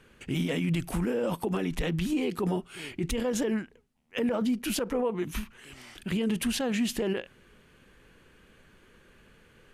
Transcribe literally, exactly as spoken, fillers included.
Et il y a eu des couleurs, comment elle était habillée, comment... Et Thérèse, elle, elle leur dit tout simplement, mais pff, rien de tout ça, juste elle...